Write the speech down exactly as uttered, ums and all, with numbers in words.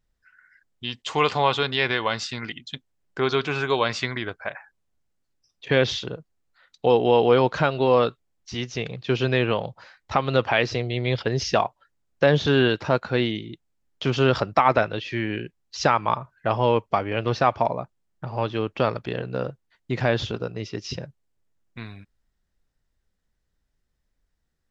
你除了同花顺，你也得玩心理，就德州就是个玩心理的牌。确实，我我我有看过集锦，就是那种他们的牌型明明很小，但是他可以就是很大胆的去下马，然后把别人都吓跑了，然后就赚了别人的一开始的那些钱。嗯。